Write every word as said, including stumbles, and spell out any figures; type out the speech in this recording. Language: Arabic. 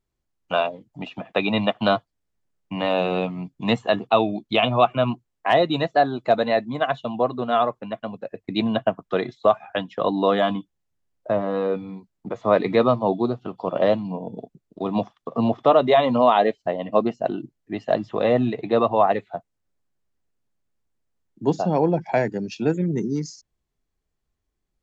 احنا مش محتاجين ان احنا ن- نسأل، او يعني هو احنا عادي نسأل كبني ادمين عشان برضو نعرف ان احنا متأكدين ان احنا في الطريق الصح ان شاء الله يعني. أم، بس هو الإجابة موجودة في القرآن، والمفترض يعني ان هو عارفها، يعني هو بيسأل بيسأل سؤال إجابة هو عارفها. بص ف- هقول لك حاجة، مش لازم نقيس